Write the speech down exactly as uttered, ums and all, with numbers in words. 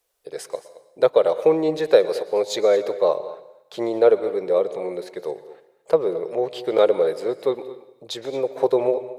ですか。だから本人自体もそこの違いとか気になる部分ではあると思うんですけど、多分大きくなるまでずっと自分の子供